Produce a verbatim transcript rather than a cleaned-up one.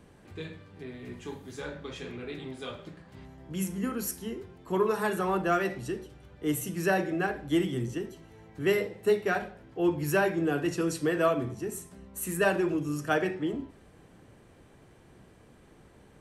de e, çok güzel başarılara imza attık. Biz biliyoruz ki korona her zaman devam etmeyecek. Eski güzel günler geri gelecek ve tekrar o güzel günlerde çalışmaya devam edeceğiz. Sizler de umudunuzu kaybetmeyin.